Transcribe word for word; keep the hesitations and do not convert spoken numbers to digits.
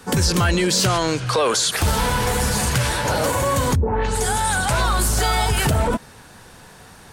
This is my new song, Close.